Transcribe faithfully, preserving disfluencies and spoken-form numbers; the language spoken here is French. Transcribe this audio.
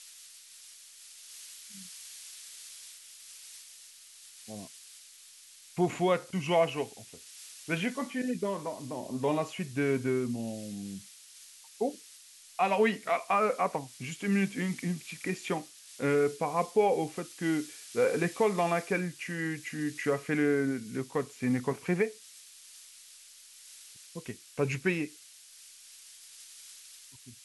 Voilà. Faut, faut être toujours à jour, en fait. Mais je vais continuer dans, dans, dans, dans la suite de, de mon... Oh, alors oui, ah, ah, attends, juste une minute, une, une petite question. Euh, par rapport au fait que euh, l'école dans laquelle tu, tu, tu as fait le, le code, c'est une école privée? Ok, t'as dû payer.